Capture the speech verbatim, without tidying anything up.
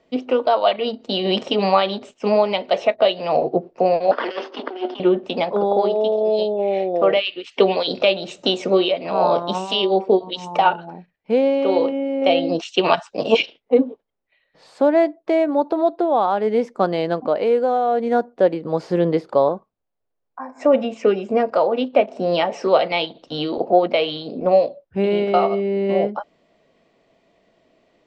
人が悪いっていう意見もありつつも、なんか社会の鬱憤を晴らしてくれてるって、なんか好意的に捉える人もいたりして、すごいあの、一世を風靡した人を題にしてますね。それってもともとはあれですかね、なんか映画になったりもするんですか？あ、そうです、そうです。なんか、俺たちに明日はないっていう放題の映画もあ